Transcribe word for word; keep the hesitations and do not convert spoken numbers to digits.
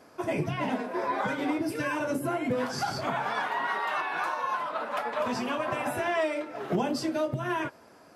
Right. But you need to stay out of the sun, bitch. Because you know what they say, once you go black,